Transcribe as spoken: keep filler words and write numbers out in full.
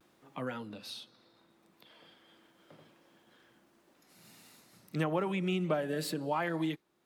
around us. Now, what do we mean by this, and why are we